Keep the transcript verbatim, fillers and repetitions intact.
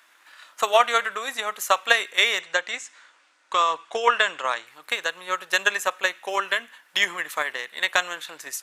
So what you have to do is you have to supply air that is uh, cold and dry. Okay, that means you have to generally supply cold and dehumidified air in a conventional system.